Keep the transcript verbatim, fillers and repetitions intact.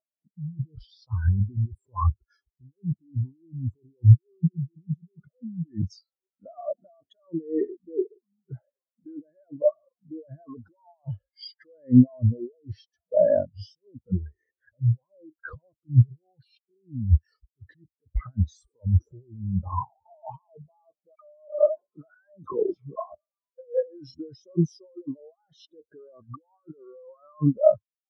either side in the front. Plenty of room for your Gilda's original candies. Now, now tell me, do, do they have a, do they have a drawstring on the waistband? Certainly. And white cotton drawstring to keep the pants from falling down. How about the, uh, the ankles? Uh, is there some sort of elastic or a garter around uh,